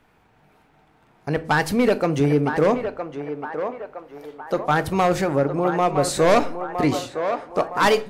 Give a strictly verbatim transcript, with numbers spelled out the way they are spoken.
અને પાંચમી રકમ જોઈએ મિત્રો રકમ જોઈએ મિત્રો તો પાંચમાં આવશે વર્ગમૂળમાં બસો ત્રીસ। તો આ રીતે